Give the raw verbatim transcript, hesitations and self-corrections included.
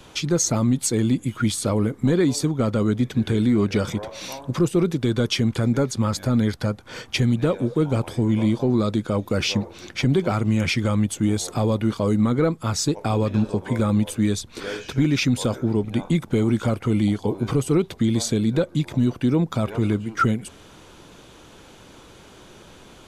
და სამი წელი იქ ვისწავლე. მერე ისევ გადავედით მთელი ოჯახით. უпростоროდ დედაჩემთან და ძმასთან ერთად. ჩემი და უკვე გათხოვილი იყო ვლადიკავკაზში. შემდეგ არმიაში გამიწვიეს. ავად ვიყავი, მაგრამ ასე ავადმყოფი გამიწვიეს. თბილისში მსახურობდი. იქ ბევრი ქართველი იყო. უпростоროდ თბილისელი და იქ მივხვდი რომ ქართველები ჩვენ